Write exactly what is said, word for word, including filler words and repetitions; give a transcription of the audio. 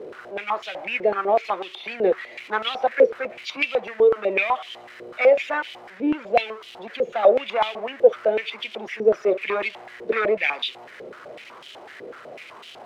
na nossa vida, na nossa rotina, na nossa perspectiva de um mundo melhor, essa visão de que saúde é algo importante que precisa ser prioridade.